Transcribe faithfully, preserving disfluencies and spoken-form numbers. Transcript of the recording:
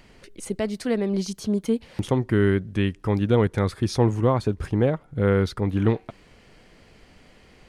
C'est pas du tout la même légitimité. Il me semble que des candidats ont été inscrits sans le vouloir à cette primaire, euh, ce qu'en dit long.